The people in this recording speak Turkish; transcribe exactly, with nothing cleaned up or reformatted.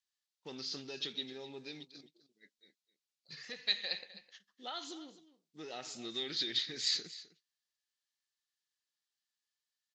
konusunda çok emin olmadığım için lazım aslında, doğru söylüyorsun.